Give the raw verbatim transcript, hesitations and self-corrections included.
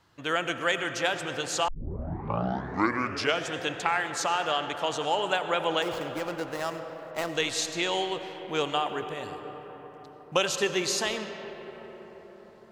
They're under greater judgment than Sodom. Greater judgment than Tyre and Sidon because of all of that revelation given to them, and they still will not repent. But it's to these same